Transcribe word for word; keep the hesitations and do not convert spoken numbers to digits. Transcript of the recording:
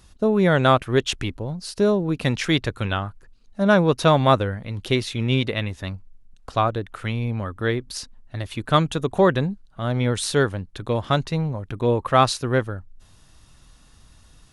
Though we are not rich people, still we can treat a kunak, and I will tell Mother in case you need anything, clotted cream or grapes, and if you come to the cordon, I'm your servant to go hunting or to go across the river.